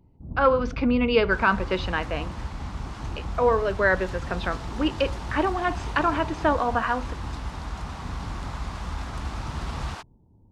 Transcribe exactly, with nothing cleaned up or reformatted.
Oh, it was community over competition, I think. Or like where our business comes from. We, it, I don't want to, I don't have to sell all the houses.